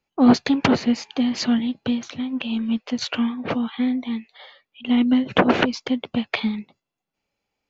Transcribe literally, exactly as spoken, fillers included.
Austin possessed a solid baseline game with a strong forehand and reliable two-fisted backhand.